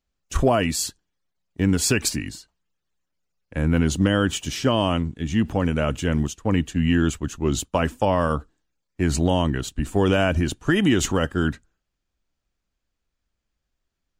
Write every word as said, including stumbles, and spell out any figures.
twice in the sixties. And then his marriage to Sean, as you pointed out, Jen, was twenty-two years, which was by far his longest. Before that, his previous record